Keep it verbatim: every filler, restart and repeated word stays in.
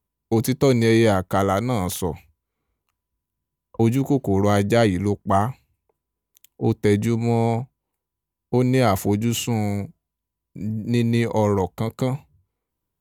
Òtítọ́ ni ẹyẹ àkàlà náà sọ. Ojú kòkòrò ajá yìí ló pa á. Ó tẹjú mọ́, ó ní àfojúsùn níní ọrọ̀ kánkán.